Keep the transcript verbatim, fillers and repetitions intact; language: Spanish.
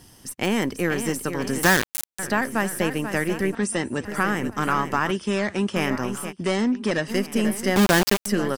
and irresistible dessert. Start by saving thirty-three percent with Prime on all body care and candles. Then get a fifteen stem bunch of tulips